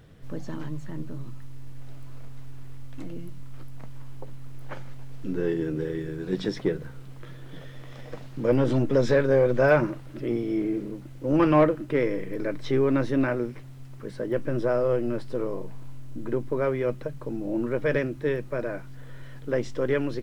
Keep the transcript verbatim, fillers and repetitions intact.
pues avanzando. Eh. De, de derecha a izquierda. Bueno, es un placer de verdad y un honor que el Archivo Nacional pues haya pensado en nuestro grupo Gaviota como un referente para la historia musical